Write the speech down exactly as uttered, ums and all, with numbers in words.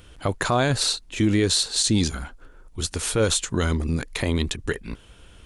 how Caius Julius Caesar was the first Roman that came into Britain.